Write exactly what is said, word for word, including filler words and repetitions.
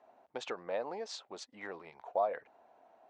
Mister Manlius was eagerly inquired.